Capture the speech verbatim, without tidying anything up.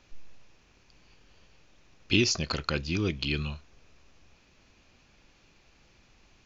песня крокодила гену